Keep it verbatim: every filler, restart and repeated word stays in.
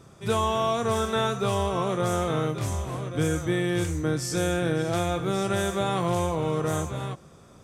دار و ندارم ببین مثل ابر بهارم.